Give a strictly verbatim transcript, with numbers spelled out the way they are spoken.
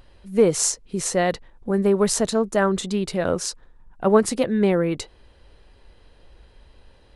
"This," he said, when they were settled down to details. "I want to get married."